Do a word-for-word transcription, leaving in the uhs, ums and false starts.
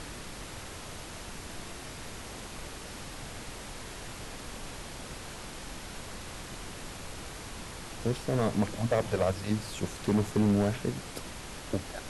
بص انا محمود عبد العزيز شفت له فيلم واحد وكان